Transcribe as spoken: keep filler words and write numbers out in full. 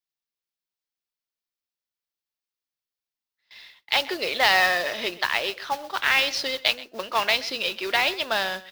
An cứ nghĩ là hiện tại không có ai suy đang vẫn còn đang suy nghĩ kiểu đấy, nhưng mà